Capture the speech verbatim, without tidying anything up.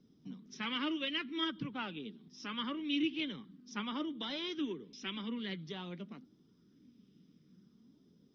සමහරු වෙනත් මාත්‍රකා ගේනවා. සමහරු මිරිකෙනවා. සමහරු බයේ දුවනවා. සමහරු ලැජ්ජාවටපත්.